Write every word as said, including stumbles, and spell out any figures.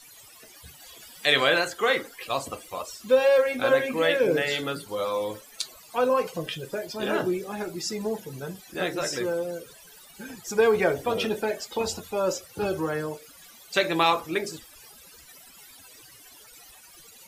Anyway, that's great. Clusterfuss. Very, very and a great good. name as well. I like Function Effects. I yeah. hope we I hope we see more from them. Yeah, exactly. Uh, so there we go. Function yeah. Effects, Clusterfuss, Third Rail. Check them out. Links.